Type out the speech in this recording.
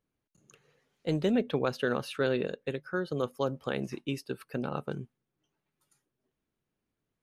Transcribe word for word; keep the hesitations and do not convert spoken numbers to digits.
Endemic to Western Australia, it occurs on the floodplains east of Carnarvon.